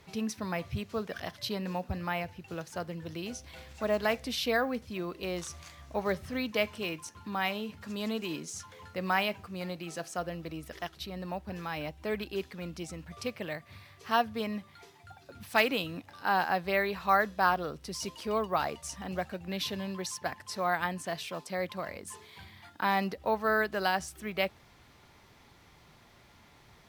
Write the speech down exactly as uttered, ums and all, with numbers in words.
Things from my people, the Akchi and the Mopan Maya people of Southern Belize. What I'd like to share with you is over three decades, my communities, the Maya communities of Southern Belize, the Akchi and the Mopan Maya, thirty-eight communities in particular, have been fighting a, a very hard battle to secure rights and recognition and respect to our ancestral territories. And over the last three decades,